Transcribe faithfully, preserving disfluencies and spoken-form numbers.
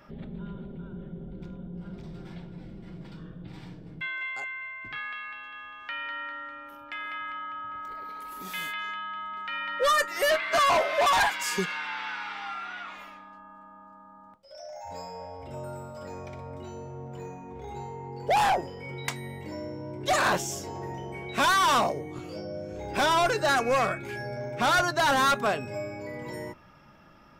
What in the what? Woo! Yes! How? How did that work? How did that happen?